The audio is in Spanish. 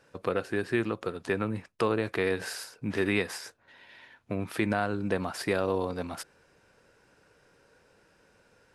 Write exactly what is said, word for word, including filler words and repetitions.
por así decirlo, pero tiene una historia que es de diez. Un final demasiado, demasiado